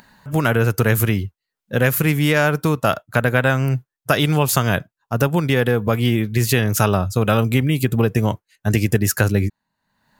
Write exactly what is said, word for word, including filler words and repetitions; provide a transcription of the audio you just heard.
pun ada satu referee. Referee V R tu tak kadang-kadang tak involve sangat, ataupun dia ada bagi decision yang salah. So dalam game ni kita boleh tengok, nanti kita discuss lagi.